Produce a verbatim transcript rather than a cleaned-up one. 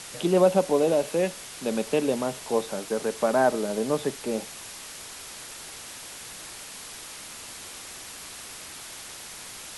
Aquí le vas a poder hacer de meterle más cosas, de repararla, de no sé qué.